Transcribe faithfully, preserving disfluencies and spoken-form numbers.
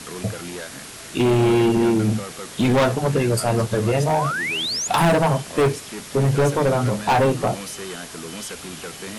Y igual como te digo, o sea, los rellenos. Ah, hermano, te, te me estoy acordando, arepa.